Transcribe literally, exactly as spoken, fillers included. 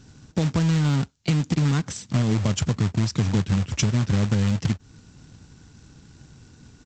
помпания М три Max. А, обаче пък ако искаш готиното черно, трябва да е М три